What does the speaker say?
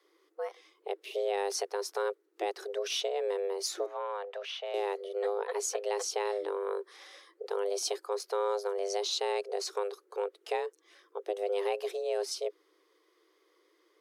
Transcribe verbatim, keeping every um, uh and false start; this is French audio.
Ouais. Et puis euh, cet instant peut être douché, même souvent douché euh, d'une eau assez glaciale dans, dans les circonstances, dans les échecs, de se rendre compte que on peut devenir aigri aussi.